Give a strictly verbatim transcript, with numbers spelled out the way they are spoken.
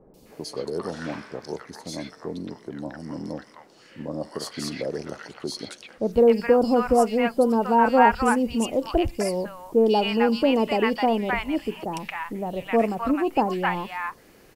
Tus guerreros Monterroso y San Antonio, que más o menos van a ser similares las cosechas. El productor José Augusto Navarro asimismo expresó que el aumento en la tarifa energética y la reforma tributaria